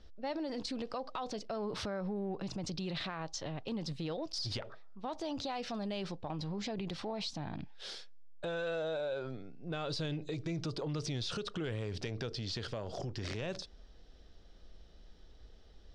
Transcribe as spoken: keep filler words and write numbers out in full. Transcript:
we hebben het natuurlijk ook altijd over hoe het met de dieren gaat uh, in het wild. Ja. Wat denk jij van de nevelpanter? Hoe zou die ervoor staan? Uh, nou, zijn, ik denk dat omdat hij een schutkleur heeft, denk dat hij zich wel goed redt.